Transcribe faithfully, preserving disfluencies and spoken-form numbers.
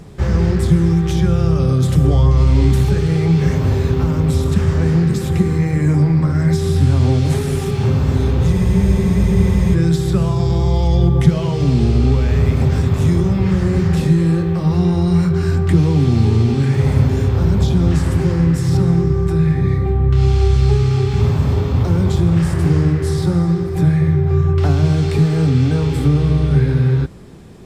Just one thing, I'm starting to scare myself. This all go away. You make it all go away. I just want something. I just want something I can never have.